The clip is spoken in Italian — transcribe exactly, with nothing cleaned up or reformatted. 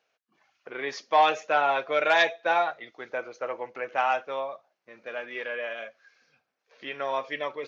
Risposta corretta, il quintetto è stato completato, niente da dire, fino, fino a questo